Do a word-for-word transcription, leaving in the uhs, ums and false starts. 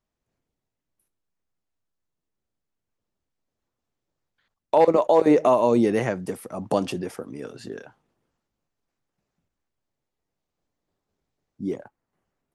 Oh no, oh yeah, oh, oh yeah, they have different a bunch of different meals. Yeah, yeah.